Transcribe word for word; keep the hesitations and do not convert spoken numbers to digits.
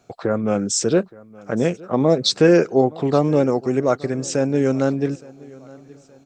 okuyan mühendisleri. Hani ama işte o okuldan da hani o öyle bir akademisyenliğe yönlendirildi